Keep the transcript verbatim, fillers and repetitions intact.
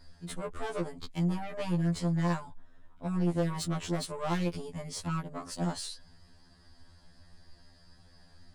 which were prevalent, and they remain until now, only there is much less variety than is found amongst us.